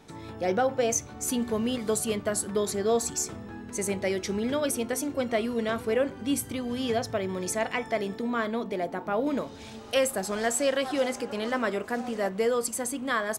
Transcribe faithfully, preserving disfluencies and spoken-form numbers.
y al Baupés cinco mil doscientas doce dosis. sesenta y ocho mil novecientas cincuenta y uno fueron distribuidas para inmunizar al talento humano de la etapa uno. Estas son las seis regiones que tienen la mayor cantidad de dosis asignadas